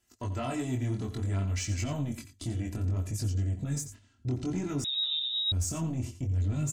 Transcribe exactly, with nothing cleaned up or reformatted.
Oddaje je bil doktor Janoš Ježovnik, ki je leta dva tisoč devetnajst doktoriral z glasovnih in naglas